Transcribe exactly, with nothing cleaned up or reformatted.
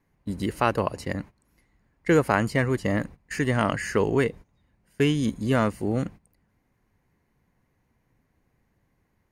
以及发多少钱。这个法案签署前，世界上首位非裔亿万富翁